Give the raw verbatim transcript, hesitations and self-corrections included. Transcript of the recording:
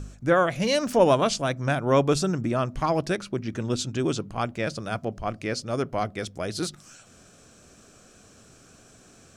There are a handful of us, like Matt Robeson and Beyond Politics, which you can listen to as a podcast on Apple Podcasts and other podcast places.